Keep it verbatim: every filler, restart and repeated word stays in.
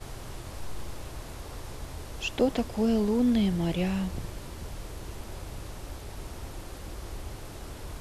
Что такое лунные моря?